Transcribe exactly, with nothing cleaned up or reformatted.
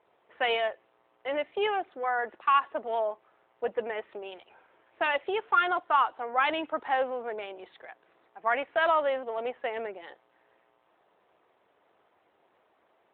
say it in the fewest words possible with the most meaning. So a few final thoughts on writing proposals and manuscripts. I've already said all these, but let me say them again.